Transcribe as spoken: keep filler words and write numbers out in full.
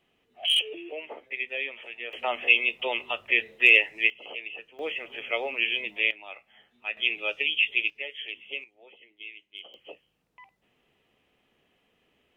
Передаем с радиостанции Нитон эй ти ди двести семьдесят восемь в цифровом режиме ди эм ар. один, два, три, четыре, пять, шесть, семь, восемь, девять, десять.